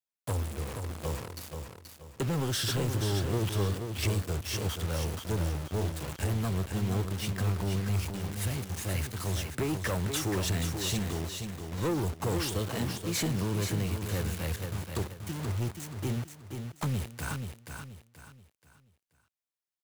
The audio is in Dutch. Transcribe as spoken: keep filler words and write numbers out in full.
Het nummer is geschreven door Walter Jacobs, oftewel Donald Walter. Hij nam het nummer ook in Chicago in negentien vijfenvijftig als B-kant voor zijn single Rollercoaster. En die single werd in negentien vijfenvijftig tot tien hit in Amerika.